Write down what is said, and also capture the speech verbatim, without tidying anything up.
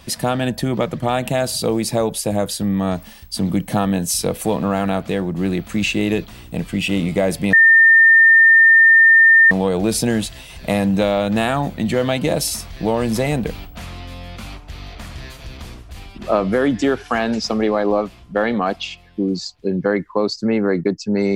He's commented too about the podcast. It always helps to have some uh, some good comments uh, floating around out there. Would really appreciate it, and appreciate you guys being loyal listeners. And uh, now, enjoy my guest, Lauren Zander. A very dear friend, somebody who I love very much, who's been very close to me, very good to me.